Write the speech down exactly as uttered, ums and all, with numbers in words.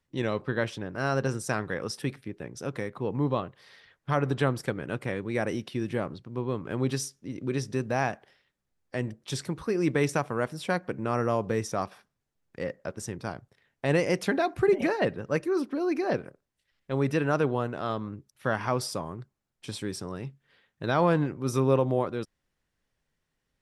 you know, progression in. Ah, that doesn't sound great. Let's tweak a few things. Okay, cool. Move on. How did the drums come in? Okay, we got to E Q the drums. Boom, boom, boom. And we just we just did that, and just completely based off a reference track, but not at all based off it at the same time. And it, it turned out pretty good. Like, it was really good. And we did another one um for a house song just recently, and that one was a little more. There's